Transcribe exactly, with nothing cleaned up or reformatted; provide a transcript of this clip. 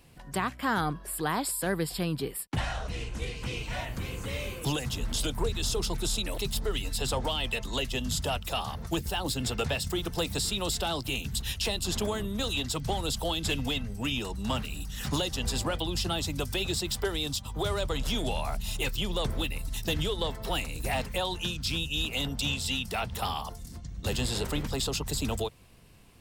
dot com slash service changes. Legends, the greatest social casino experience, has arrived at Legends dot com. With thousands of the best free-to-play casino-style games, chances to earn millions of bonus coins and win real money. Legends is revolutionizing the Vegas experience wherever you are. If you love winning, then you'll love playing at L E G E N D Z dot com. Legends is a free-to-play social casino voice.